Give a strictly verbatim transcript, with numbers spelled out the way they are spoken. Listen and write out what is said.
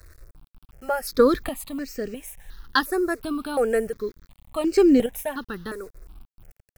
మా store customer service అసంబద్ధముగా ఉన్నందుకు కొంచెం నిరుత్సాహపడ్డాను.